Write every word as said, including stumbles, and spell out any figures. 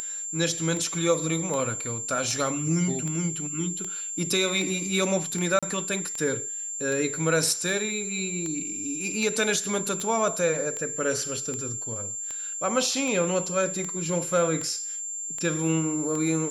Neste momento escolhi o Rodrigo Moura, que ele está a jogar muito, Sim. muito, muito, e, tem, e, e é uma oportunidade que ele tem que ter, uh, e que merece ter, e, e, e até neste momento atual até, até parece bastante adequado. Ah, mas sim, eu no Atlético, o João Félix teve um, ali um,